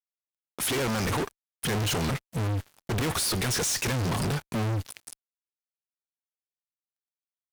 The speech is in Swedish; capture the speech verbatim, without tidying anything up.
fler människor, fler personer. Mm. Och det är också ganska skrämmande. Mm.